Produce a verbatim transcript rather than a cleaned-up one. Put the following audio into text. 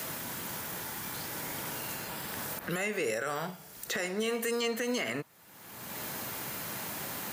Ma è vero? Cioè niente niente niente.